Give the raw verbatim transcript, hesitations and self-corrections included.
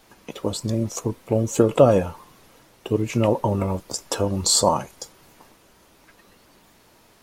It was named for Bloomfield Dyer, the original owner of the town site.